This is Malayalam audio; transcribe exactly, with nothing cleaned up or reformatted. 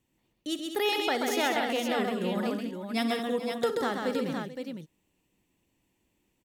ഇത്രയും പലിശ അടക്കേണ്ട ഒരു ലോണിൽ ഞങ്ങൾക്ക് ഒട്ടും താല്പര്യമില്ല.